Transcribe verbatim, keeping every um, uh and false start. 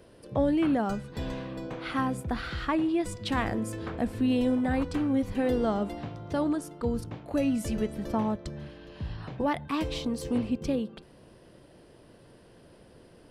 Only love has the highest chance of reuniting with her love. Thomas goes crazy with the thought. What actions will he take?